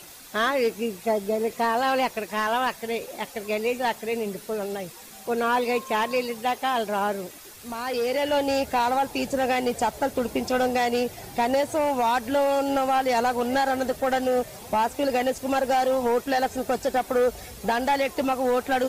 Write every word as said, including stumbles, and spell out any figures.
కాలువలు ఎక్కడ కాలువ అక్కడే, ఎక్కడ గలీజులు అక్కడే నిండిపోయి ఉన్నాయి. ఓ నాలుగైదు సార్లు వెళ్ళిన దాకా వాళ్ళు రారు. మా ఏరియాలోని కాలువలు తీర్చడం కానీ, చెత్తలు తుడిపించడం కానీ, కనీసం వార్డులో ఉన్న వాళ్ళు ఎలాగ ఉన్నారన్నది కూడాను వాసుపల్లి గణేష్ కుమార్ గారు ఓట్లు ఎలక్షన్కి వచ్చేటప్పుడు దండాలు ఎట్టి మాకు ఓట్లు అడుగు